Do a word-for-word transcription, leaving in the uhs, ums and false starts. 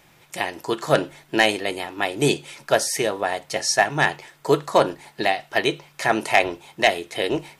การขุดค้นในระยะใหม่นี้ก็เชื่อว่าจะสามารถขุดค้นและผลิตคำแท่งได้ถึง